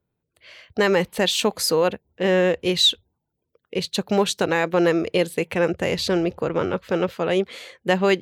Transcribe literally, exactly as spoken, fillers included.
nem egyszer, sokszor, és, és csak mostanában nem érzékelem teljesen, mikor vannak fenn a falaim, de hogy